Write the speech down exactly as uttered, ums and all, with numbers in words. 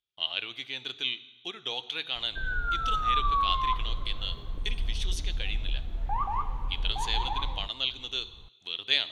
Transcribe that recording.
ആരോഗ്യ കേന്ദ്രത്തിൽ ഒരു ഡോക്ടറെ കാണാൻ ഇത്ര നേരമൊക്കെ കാത്തിരിക്കണോ എന്ന് എനിക്ക് വിശ്വസിക്കാൻ കഴിയുന്നില്ല. ഇത്തരം സേവനത്തിന് പണം നൽകുന്നത് വെറുതെയാണ്.